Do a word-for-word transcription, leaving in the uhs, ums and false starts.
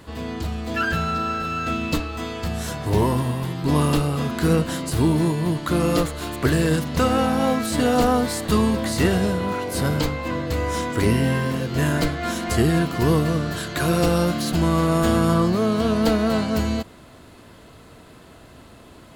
В облако звуков вплетался стук сердца. Время текло, как смола.